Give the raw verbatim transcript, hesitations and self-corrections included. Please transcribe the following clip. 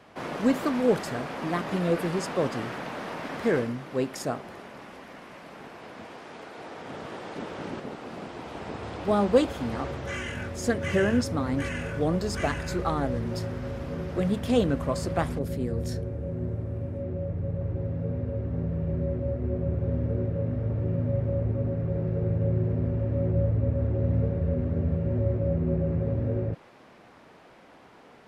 With the water lapping over his body, Piran wakes up. While waking up, Saint Piran's mind wanders back to Ireland, when he came across a battlefield.